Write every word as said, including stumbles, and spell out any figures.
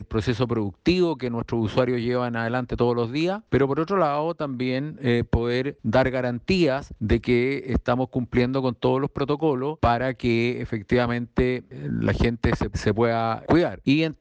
proceso productivo que nuestros usuarios llevan adelante todos los días, pero por otro lado también eh, poder dar garantías de que estamos cumpliendo con todos los protocolos para que efectivamente la gente se, se pueda cuidar. Y en